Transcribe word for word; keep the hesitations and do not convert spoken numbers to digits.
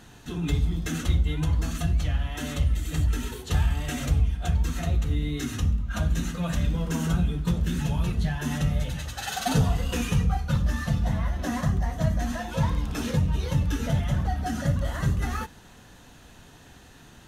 Tung lý huy tung đi tìm một lòng sẵn chạy chạy ất cái thì hạt thì có hề một lòng mang đường cô thì mong chạy